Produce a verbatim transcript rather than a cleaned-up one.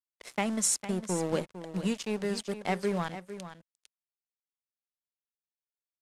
famous people, with YouTubers, with everyone.